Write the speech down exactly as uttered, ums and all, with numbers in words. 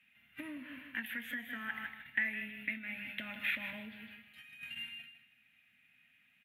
At first I thought I made my dog fall.